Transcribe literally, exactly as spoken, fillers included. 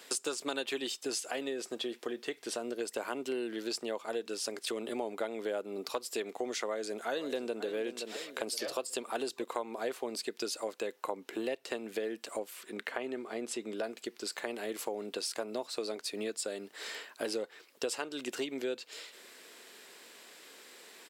Das, das man natürlich, das eine ist natürlich Politik, das andere ist der Handel. Wir wissen ja auch alle, dass Sanktionen immer umgangen werden und trotzdem, komischerweise in allen Ländern der Welt kannst du trotzdem alles bekommen. iPhones gibt es auf der kompletten Welt, auf, in keinem einzigen Land gibt es kein iPhone, das kann noch so sanktioniert sein. Also, dass Handel getrieben wird,